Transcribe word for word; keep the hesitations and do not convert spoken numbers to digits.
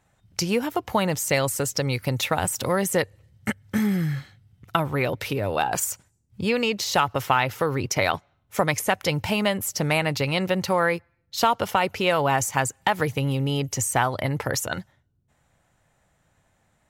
Do you have a point of sale system you can trust, or is it a real P O S? You need Shopify for retail. From accepting payments to managing inventory, Shopify P O S has everything you need to sell in person.